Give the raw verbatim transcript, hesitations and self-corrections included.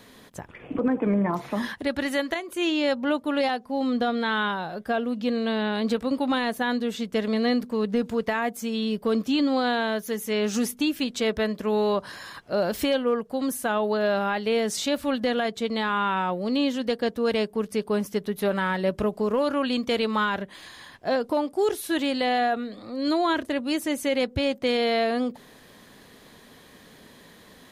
Bună dimineața! Reprezentanții blocului acum, doamna Kalugin, începând cu Maia Sandu și terminând cu deputații, continuă să se justifice pentru felul cum s-au ales șeful de la C N A, unii judecători ai Curții Constituționale, procurorul interimar. Concursurile nu ar trebui să se repete în